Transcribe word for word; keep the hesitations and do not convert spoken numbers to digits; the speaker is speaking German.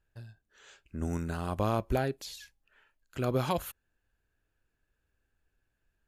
Nun aber bleibt Glaube, Hoffnung.